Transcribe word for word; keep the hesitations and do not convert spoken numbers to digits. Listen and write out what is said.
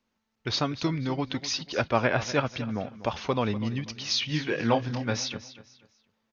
Le symptôme neurotoxique apparaît assez rapidement, parfois dans les minutes qui suivent l'envenimation.